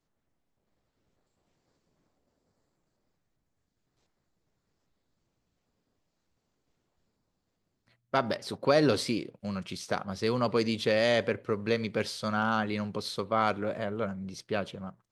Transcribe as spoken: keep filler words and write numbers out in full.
Vabbè, su quello sì, uno ci sta, ma se uno poi dice, eh, per problemi personali non posso farlo, eh, allora mi dispiace, ma...